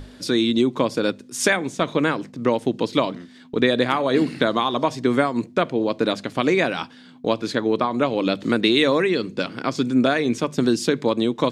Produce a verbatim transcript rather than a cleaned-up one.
så är ju Newcastle ett sensationellt bra fotbollslag. Mm. Och det är det här har gjort där. Alla bara sitter och väntar på att det där ska fallera. Och att det ska gå åt andra hållet. Men det gör det ju inte. Alltså den där insatsen visar ju på att Newcastle